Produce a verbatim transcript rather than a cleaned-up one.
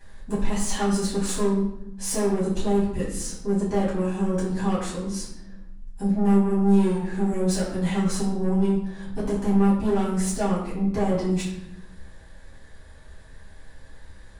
The pest houses were full, so were the plague pits, where the dead were hurled in cartfuls, and no one knew who rose up in health in the morning, but that they might be lying stark and dead and